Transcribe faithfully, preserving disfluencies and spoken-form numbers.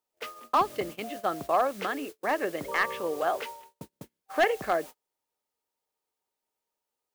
often hinges on borrowed money rather than actual wealth. Credit cards